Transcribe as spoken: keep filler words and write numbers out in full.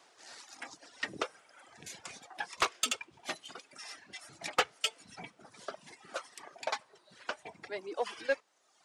Ik weet niet of het lukt.